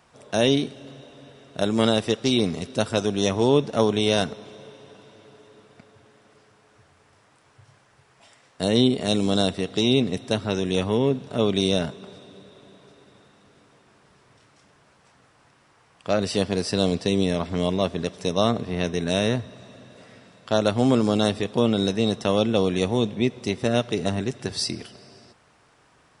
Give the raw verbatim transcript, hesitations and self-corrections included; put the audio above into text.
أي المنافقين اتخذوا اليهود أولياء، أي المنافقين اتخذوا اليهود أولياء. قال شيخ الإسلام ابن تيمية رحمه الله في الاقتضاء في هذه الآية، قال هم المنافقون الذين تولوا اليهود باتفاق أهل التفسير.